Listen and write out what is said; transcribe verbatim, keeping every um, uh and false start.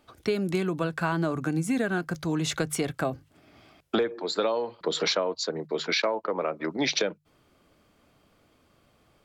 v tem delu Balkana organizirana katoliška cerkev. Lep pozdrav poslušalcem in poslušalkam Radio Ognjišče.